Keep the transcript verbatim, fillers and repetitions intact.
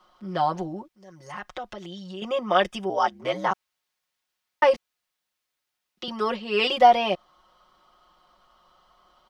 ನಾವು ನಮ್ ಲ್ಯಾಪ್ಟಾಪ್ ಅಲ್ಲಿ ಏನೇನ್ ಮಾಡ್ತೀವೋ ಅದನ್ನೆಲ್ಲ ಟೀಮ್ನವ್ರು ಹೇಳಿದ್ದಾರೆ.